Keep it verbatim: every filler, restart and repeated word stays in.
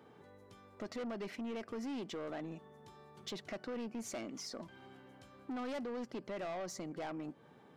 Potremmo definire così i giovani, cercatori di senso. Noi adulti però sembriamo